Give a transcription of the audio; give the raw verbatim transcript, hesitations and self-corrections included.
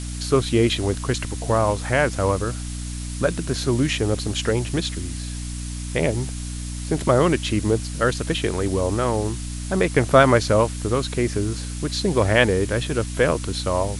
Association with Christopher Quarles has, however, led to the solution of some strange mysteries, and, since my own achievements are sufficiently well known, I may confine myself to those cases which single-handed I should have failed to solve.